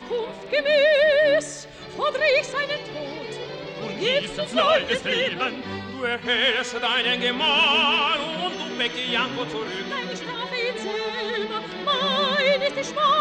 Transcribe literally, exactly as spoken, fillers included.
Kunstgemäß fordere ich seinen Tod. Und gibst neues Leben. Du erhältst deinen Gemahl und du Becky Janko zurück. Nein, ich strafe ihn selber. Mein ist die Schmach.